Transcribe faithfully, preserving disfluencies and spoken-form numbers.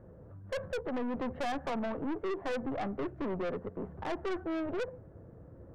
Subscribe to my YouTube channel for more easy, healthy and tasty video recipes. I post new videos